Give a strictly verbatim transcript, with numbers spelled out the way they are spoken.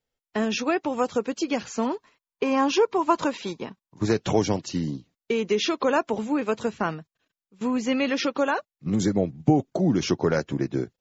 Un jouet pour votre petit garçon et un jeu pour votre fille. Vous êtes trop gentille. Et des chocolats pour vous et votre femme. Vous aimez le chocolat? Nous aimons beaucoup le chocolat tous les deux.